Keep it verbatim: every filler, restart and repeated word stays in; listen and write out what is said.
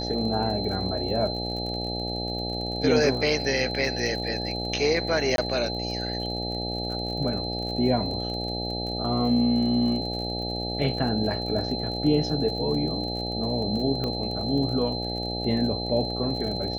hacer una gran variedad. Pero entonces, depende, depende, depende. ¿Qué es variedad para ti? A ver. Bueno, digamos, um, están las clásicas piezas de pollo, ¿no? Muslo contra muslo. Tienen los popcorn, que me parece